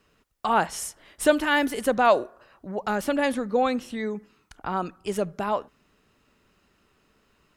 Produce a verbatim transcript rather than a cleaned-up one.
us. Sometimes it's about, uh, sometimes we're going through um, is about